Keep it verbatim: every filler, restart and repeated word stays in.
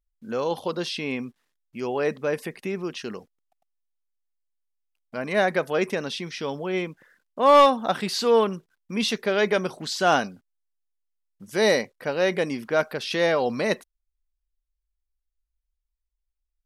לאור חודשים יורד באפקטיביות שלו. ואני אגב ראיתי אנשים שאומרים, או, החיסון, מי שכרגע מחוסן, וכרגע נפגע קשה או מת,